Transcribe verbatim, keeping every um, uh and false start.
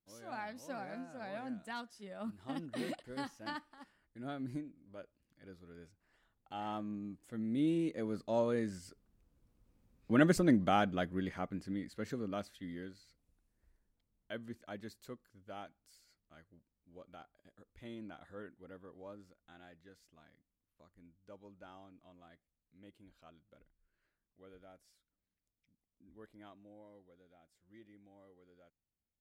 Oh, sure, yeah. I'm sure, oh, I'm yeah. sure. Oh, I don't yeah. doubt you. one hundred percent. You know what I mean? But it is what it is. Um, for me, it was always, whenever something bad like really happened to me, especially over the last few years, every I just took that, like, what that pain, that hurt, whatever it was, and I just, like, fucking doubled down on, like, making Khalid better. Whether that's working out more, whether that's reading more, whether that's